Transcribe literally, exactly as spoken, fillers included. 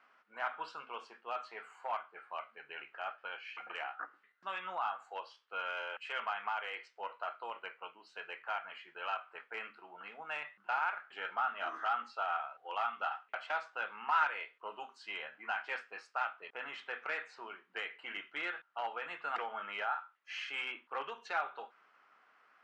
ne-a pus într-o situație foarte, foarte delicată și grea. Noi nu am fost uh, cel mai mare exportator de produse de carne și de lapte pentru Uniune, dar Germania, Franța, Olanda, această mare producție din aceste state pe niște prețuri de chilipir au venit în România și producția autohtonă